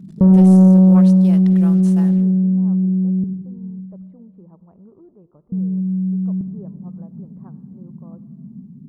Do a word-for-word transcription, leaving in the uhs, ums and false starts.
This is the worst yet, groaned Sam. Tập trung chỉ học ngoại ngữ để có thể được cộng điểm hoặc là điểm thẳng nếu có